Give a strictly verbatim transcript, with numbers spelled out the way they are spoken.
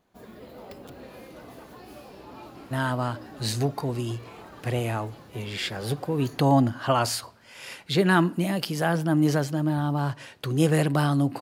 Zvukový prejav Ježiša, zvukový tón hlasu. Že nám nejaký záznam nezaznamenáva tú neverbálnu